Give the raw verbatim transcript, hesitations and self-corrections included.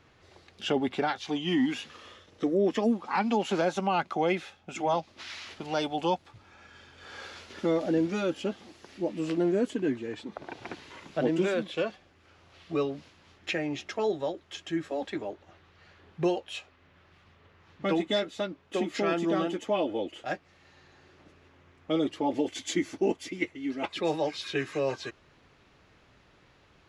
so we can actually use the water. Oh, and also there's a microwave as well, it's been labelled up. So an inverter, what does an inverter do, Jason? An what inverter will change twelve volt to two forty volt, but when you get sent two forty down to twelve volt? Eh? Oh no, twelve volt to two forty, yeah, you're right. twelve volt to two forty.